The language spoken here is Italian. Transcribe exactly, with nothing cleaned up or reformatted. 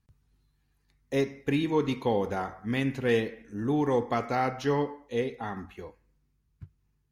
È privo di coda, mentre l'uropataggio è ampio.